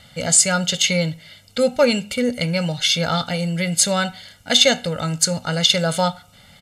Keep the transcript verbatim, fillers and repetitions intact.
asiam chachin tu point thil engemaw hria a in rin chuan a hriat tur ang chu ala shelawa